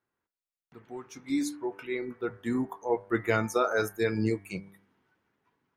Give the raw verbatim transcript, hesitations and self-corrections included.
The Portuguese proclaimed the Duke of Braganza as their new king.